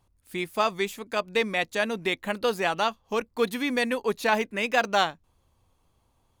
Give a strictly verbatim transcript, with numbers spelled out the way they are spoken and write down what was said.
FIFA ਵਿਸ਼ਵ cup ਦੇ ਮੈਚਾਂ ਨੂੰ ਦੇਖਣ ਤੋਂ ਜ਼ਿਆਦਾ ਹੋਰ ਕੁੱਝ ਵੀ ਮੈਨੂੰ ਉਤਸ਼ਾਹਿਤ ਨਹੀਂ ਕਰਦਾ।